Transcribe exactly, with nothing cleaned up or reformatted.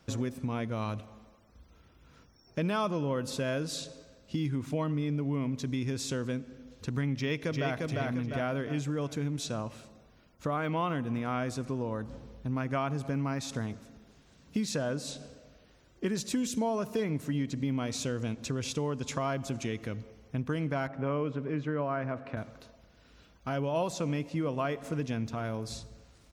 with my God. And now the Lord says, he who formed me in the womb to be his servant, to bring Jacob, Jacob back to back him and back gather back. Israel to himself. For I am honored in the eyes of the Lord, and my God has been my strength. He says, it is too small a thing for you to be my servant, to restore the tribes of Jacob, and bring back those of Israel I have kept. I will also make you a light for the Gentiles,